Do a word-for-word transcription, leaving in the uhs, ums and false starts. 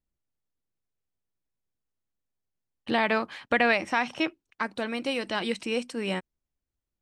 Claro, pero ve, ¿sabes qué? Actualmente yo, ta- yo estoy estudiando.